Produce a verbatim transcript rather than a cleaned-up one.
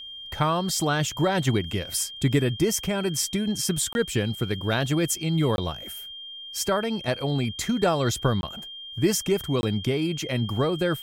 com slash graduate gifts to get a discounted student subscription for the graduates in your life. Starting at only two dollars per month, this gift will engage and grow their